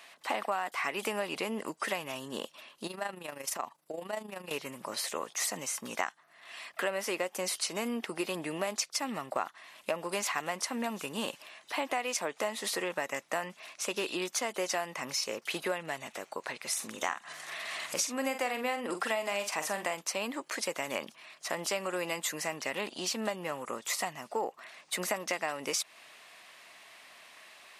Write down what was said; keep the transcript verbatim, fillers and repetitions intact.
팔과 다리 등을 잃은 우크라이나인이 이만 명에서 오만 명에 이르는 것으로 추산했습니다. 그러면서 이 같은 수치는 독일인 육만 칠천명과 영국인 사만 천명 등이 팔다리 절단 수술을 받았던 세계 일 차 대전 당시에 비교할 만하다고 밝혔습니다. 신문에 따르면 우크라이나의 자선단체인 후프재단은 전쟁으로 인한 중상자를 이십만 명으로 추산하고 중상자 가운데